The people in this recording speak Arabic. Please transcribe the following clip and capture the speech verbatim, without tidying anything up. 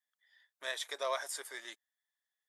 ماشي كده، واحد صفر ليك.